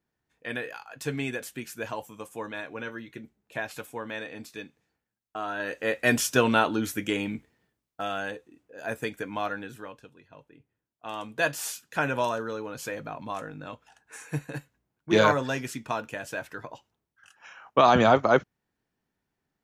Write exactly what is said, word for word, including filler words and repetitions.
And it, to me, that speaks to the health of the format. Whenever you can cast a four mana instant uh, and still not lose the game, uh, I think that Modern is relatively healthy. Um, that's kind of all I really want to say about Modern, though. we yeah. are a legacy podcast, after all. Well, I mean, I've, I've